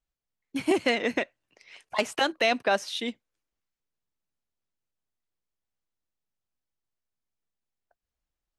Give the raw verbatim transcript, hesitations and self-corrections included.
Faz tanto tempo que eu assisti.